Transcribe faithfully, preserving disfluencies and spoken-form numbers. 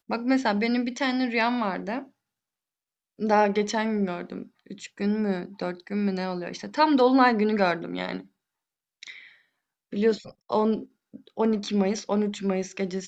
Bak mesela benim bir tane rüyam vardı. Daha geçen gün gördüm. Üç gün mü, dört gün mü ne oluyor işte. Tam dolunay günü gördüm yani. Biliyorsun on, on iki Mayıs, on üç Mayıs gecesi